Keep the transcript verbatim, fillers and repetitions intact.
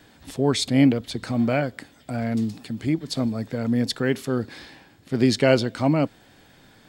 for stand-up to come back and compete with something like that. I mean, it's great for, for these guys that come up.